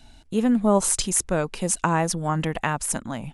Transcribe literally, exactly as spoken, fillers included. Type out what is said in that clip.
Even whilst he spoke, his eyes wandered absently.